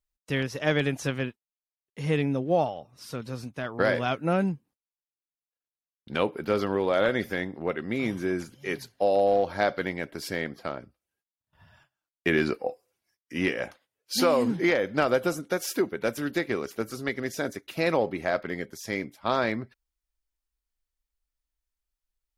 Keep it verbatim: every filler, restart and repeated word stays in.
there's evidence of it hitting the wall. So doesn't that rule right. out none? Nope, it doesn't rule out anything. What it means is it's all happening at the same time. It is, all, yeah. So, yeah, no, that doesn't, that's stupid. That's ridiculous. That doesn't make any sense. It can't all be happening at the same time.